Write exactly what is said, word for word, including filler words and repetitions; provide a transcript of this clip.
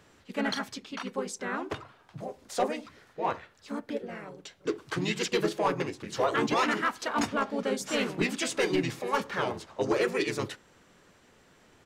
You're going to have to keep your voice down. What? Sorry? Why? You're a bit loud. Look, can you just give us five minutes, please? Right, and you're going to have to unplug all those things. We've just spent nearly five pounds or whatever it is on...